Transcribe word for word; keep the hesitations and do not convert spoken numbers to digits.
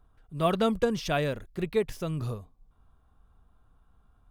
Northamptonshire cricket Sangh